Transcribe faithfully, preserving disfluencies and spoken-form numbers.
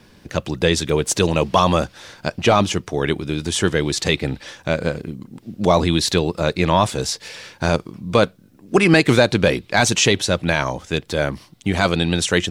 A couple of days ago, it's still an Obama uh, jobs report. It, the, the survey was taken uh, while he was still uh, in office. Uh, but what do you make of that debate as it shapes up now that um, you have an administration